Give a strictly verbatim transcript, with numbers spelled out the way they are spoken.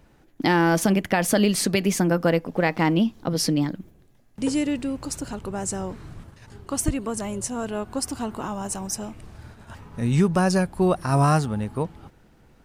सङ्गीतकार सलिल सुवेदीसँग गरेको कुराकानी अब सुनिहालौँ। डिजेरेडु कस्तो खालको बाजा हो, कसरी बजाइन्छ र कस्तो खालको आवाज आउँछ? यो बाजाको आवाज भनेको